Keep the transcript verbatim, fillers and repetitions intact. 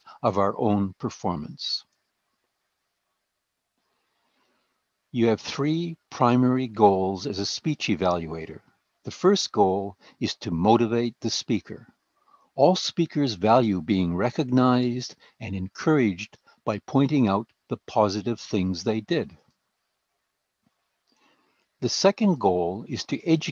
of our own performance. You have three primary goals as a speech evaluator. The first goal is to motivate the speaker. All speakers value being recognized and encouraged by pointing out the positive things they did. The second goal is to educate